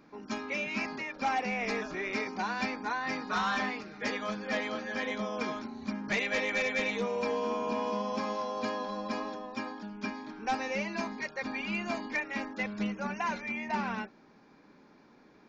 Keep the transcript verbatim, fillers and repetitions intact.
¿Qué te parece? Fine, fine, fine. Very good, very good, very good. Very, very, very, very good. Dame de lo que te pido, que me te pido la vida.